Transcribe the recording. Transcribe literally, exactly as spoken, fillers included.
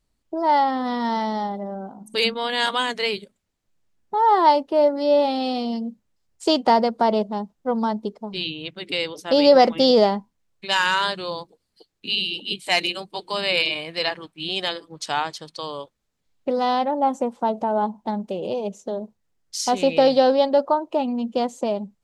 Claro. Fuimos nada más Andrés y yo. Ay, qué bien. Cita de pareja romántica Sí, porque vos y sabéis cómo es. divertida. Claro. Y, y salir un poco de, de la rutina, los muchachos, todo. Claro, le hace falta bastante eso. Así estoy Sí. yo viendo con Kenny qué hacer.